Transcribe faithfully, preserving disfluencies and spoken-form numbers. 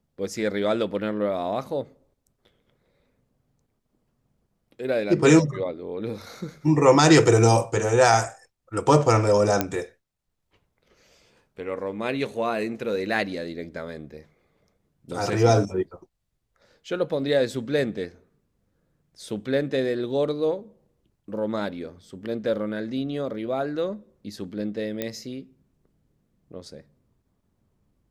Pues sí, Rivaldo ponerlo abajo. Era Y ponía delantero un, Rivaldo, boludo. un Romario, pero, lo, pero era, lo podés poner de volante. Pero Romario jugaba dentro del área directamente. No A sé si. Rivaldo, digo. Yo los pondría de suplente. Suplente del Gordo, Romario. Suplente de Ronaldinho, Rivaldo. Y suplente de Messi, no sé.